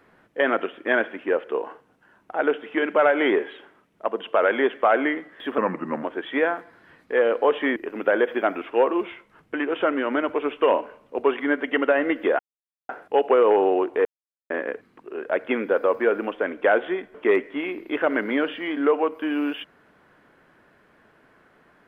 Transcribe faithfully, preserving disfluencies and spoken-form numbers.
Ένα, το, ένα στοιχείο αυτό. Άλλο στοιχείο είναι οι παραλίες. Από τις παραλίες πάλι, σύμφωνα με την νομοθεσία, ε, όσοι εκμεταλλεύτηκαν τους χώρους πλήρωσαν μειωμένο ποσοστό. Όπως γίνεται και με τα ενοίκια. Όπου ε, ε, ακίνητα τα οποία ο Δήμος τα νοικιάζει και εκεί είχαμε μείωση λόγω της